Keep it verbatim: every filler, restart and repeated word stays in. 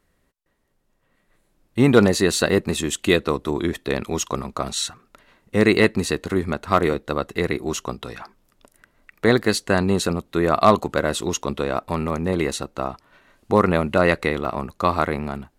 Indonesiassa etnisyys kietoutuu yhteen uskonnon kanssa. Eri etniset ryhmät harjoittavat eri uskontoja. Pelkästään niin sanottuja alkuperäisuskontoja on noin neljäsataa. Borneon Dajakeilla on Kaharingan,